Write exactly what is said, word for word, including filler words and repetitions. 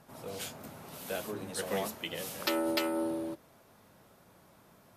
So that recording is begin.